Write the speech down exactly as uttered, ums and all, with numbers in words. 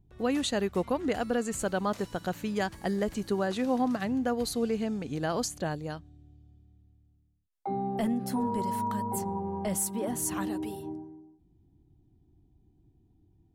ويشارككم بأبرز الصدمات الثقافية التي تواجههم عند وصولهم إلى أستراليا. أنتم برفقة إس بي إس عربي.